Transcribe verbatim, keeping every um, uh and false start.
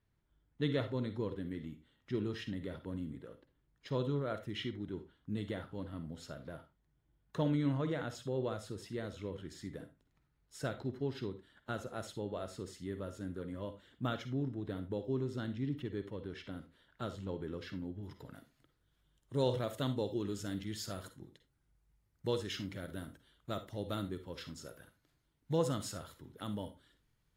نگهبان گارد ملی جلوش نگهبانی میداد. چادر ارتشی بود و نگهبان هم مسلح. کامیون‌های اسباب و اساسیه از راه رسیدند. سکو پر شد از اسباب و اساسیه و زندانی‌ها مجبور بودند با قول و زنجیری که به پا داشتند از لابلاشون عبور کنند. راه رفتن با قول و زنجیر سخت بود. بازشون کردند و پابند به پاشون زدند. بازم سخت بود، اما